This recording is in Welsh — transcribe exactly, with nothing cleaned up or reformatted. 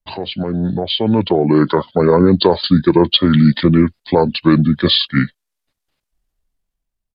achos mae'n noson Nadolig ac mae angen dathlu gyda'r teulu cyn i'r plant fynd i gysgu.